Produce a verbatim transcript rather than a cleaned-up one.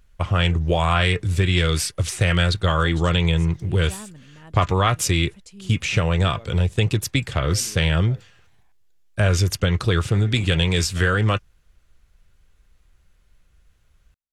behind why videos of Sam Asghari running in with paparazzi keep showing up. And I think it's because Sam, as it's been clear from the beginning, is very much